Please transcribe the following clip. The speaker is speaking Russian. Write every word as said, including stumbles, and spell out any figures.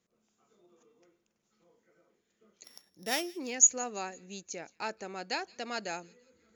дай мне слова витя а тамада тамада